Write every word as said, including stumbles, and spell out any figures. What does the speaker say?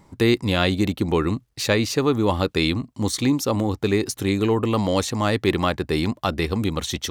ത്തെ ന്യായീകരിക്കുമ്പോഴും ശൈശവവിവാഹത്തെയും മുസ്ലീം സമൂഹത്തിലെ സ്ത്രീകളോടുള്ള മോശമായ പെരുമാറ്റത്തെയും അദ്ദേഹം വിമർശിച്ചു.